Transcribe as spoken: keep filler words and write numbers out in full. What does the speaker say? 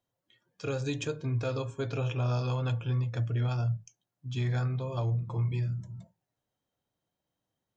Tras dicho atentado fue trasladado a una clínica privada, llegando aún con vida.